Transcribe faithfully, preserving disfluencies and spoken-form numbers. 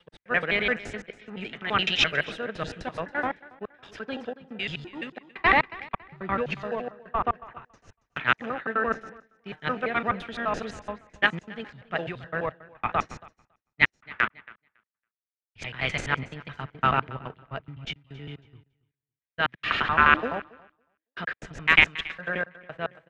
Whatever it is that you want to share episodes of stuff are willing to you back or your thoughts. I know her the other ones resolve nothing but your thoughts. Now, now, now. I said nothing about what you do. The how comes after the